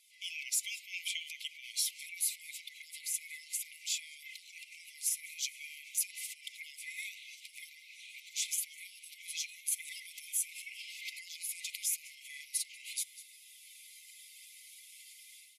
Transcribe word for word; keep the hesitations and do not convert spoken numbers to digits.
Innym skąpom wziął taki pomysł, że na swoich fotografii serial staram się dokumentować zarężywe fotografie jakoś historia, natomiast jeżeli zagramy ten serial, to każdy znajdzie też serialowie osób.